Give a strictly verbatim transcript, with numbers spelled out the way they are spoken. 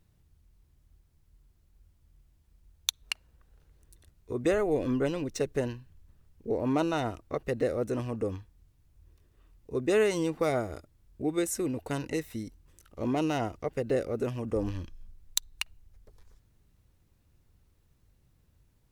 Obiara wɔ mbra no mu kyɛpɛn wɔ ɔman a ɔpɛ dɛ ɔdze ne ho dɔm. Obiara nyi hɔ a wobesiw no kwan efi ɔman a ɔpɛ dɛ ɔdze ne ho dɔm ho.